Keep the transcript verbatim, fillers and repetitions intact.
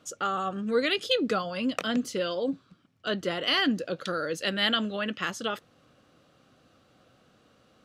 Um, we're gonna keep going until a dead end occurs, and then I'm going to pass it off.